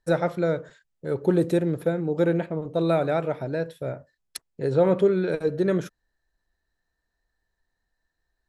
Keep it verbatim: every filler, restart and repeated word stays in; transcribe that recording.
حفله كل ترم، فاهم؟ وغير ان احنا بنطلع عيال رحلات، ف زي ما تقول الدنيا مش